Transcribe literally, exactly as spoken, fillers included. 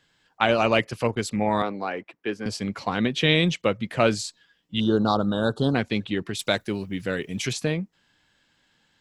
I, I like to focus more on like business and climate change, but because you're not American, I think your perspective will be very interesting.